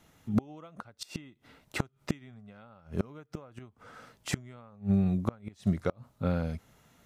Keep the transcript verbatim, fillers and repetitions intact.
뭐랑 같이 곁들이느냐, 여기가 또 아주 중요한 거 아니겠습니까? 예,